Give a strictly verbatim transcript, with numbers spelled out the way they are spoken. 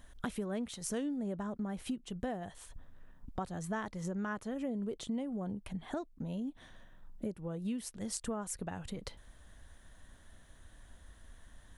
I feel anxious only about my future birth, but as that is a matter in which no one can help me, it were useless to ask about it.